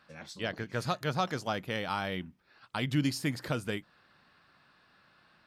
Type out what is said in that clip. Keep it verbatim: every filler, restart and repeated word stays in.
Absolutely. Yeah, because because Huck is like, hey, I I do these things because they